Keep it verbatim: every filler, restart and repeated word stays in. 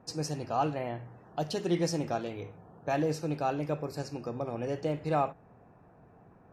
इसमें से निकाल रहे हैं, अच्छे तरीके से निकालेंगे। पहले इसको निकालने का प्रोसेस मुकम्मल होने देते हैं, फिर आप